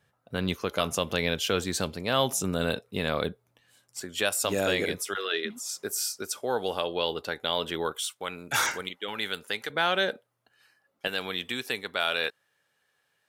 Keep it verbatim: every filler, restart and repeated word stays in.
and then you click on something and it shows you something else, and then it, you know, it suggests something. Yeah, it's really, it's, it's, it's horrible how well the technology works when, when you don't even think about it. And then when you do think about it,